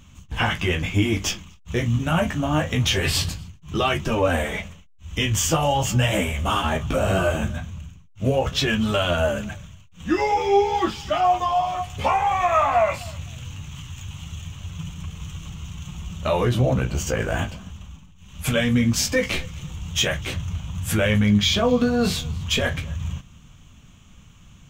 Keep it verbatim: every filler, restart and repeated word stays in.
Hack in heat. Ignite my interest. Light the way. In Saul's name I burn. Watch and learn. You shall not pass! Always wanted to say that. Flaming stick? Check. Flaming shoulders? Check.